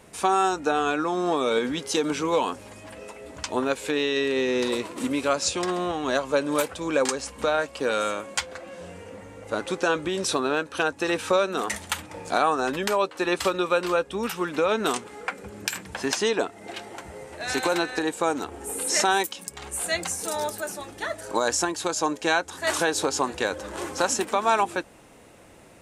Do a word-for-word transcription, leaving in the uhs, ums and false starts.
Fin d'un long euh, huitième jour, on a fait l'immigration, Air Vanuatu, la Westpac, euh, enfin tout un bins, on a même pris un téléphone. Alors on a un numéro de téléphone au Vanuatu, je vous le donne. Cécile, c'est quoi notre téléphone? cinq cinq cent soixante-quatre. Ouais, cinq cent soixante-quatre, treize soixante-quatre. Ça c'est pas mal en fait.